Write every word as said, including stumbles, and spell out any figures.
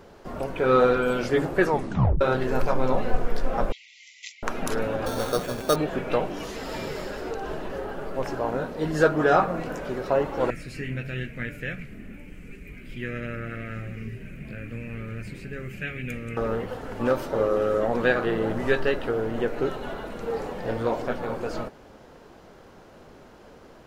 Donc euh, je vais vous présenter euh, les intervenants. Après, euh, on n'a pas beaucoup de temps. Elisa Boulard, qui travaille pour la société immatérielle point F R, qui, euh, dont la société a offert une, euh, une offre euh, envers les bibliothèques euh, il y a peu. Elle nous en fera une présentation.